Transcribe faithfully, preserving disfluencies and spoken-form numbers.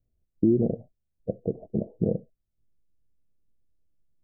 っていうのをやったりしてますね。